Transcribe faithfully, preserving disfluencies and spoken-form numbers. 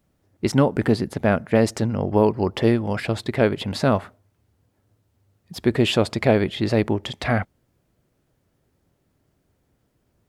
It's not because it's about Dresden or World War Two or Shostakovich himself. It's because Shostakovich is able to tap